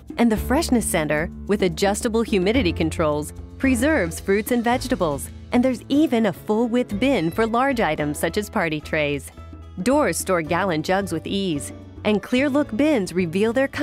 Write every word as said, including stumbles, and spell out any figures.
And the Freshness Center, with adjustable humidity controls, preserves fruits and vegetables. And there's even a full-width bin for large items such as party trays. Doors store gallon jugs with ease, and clear-look bins reveal their